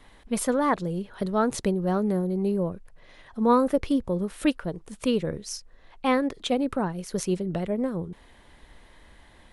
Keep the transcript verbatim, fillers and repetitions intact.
Mister Ladley had once been well known in New York among the people who frequent the theaters, and Jenny Brice was even better known.